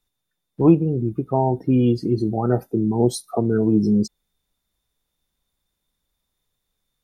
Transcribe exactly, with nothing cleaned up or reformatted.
Reading difficulties is one of the most common reasons.